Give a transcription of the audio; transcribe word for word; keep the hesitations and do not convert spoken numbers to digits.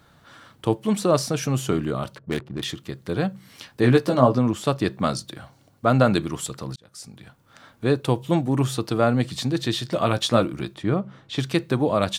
Toplumsa aslında şunu söylüyor artık belki de şirketlere. Devletten aldığın ruhsat yetmez diyor. Benden de bir ruhsat alacaksın diyor. Ve toplum bu ruhsatı vermek için de çeşitli araçlar üretiyor. Şirket de bu araçları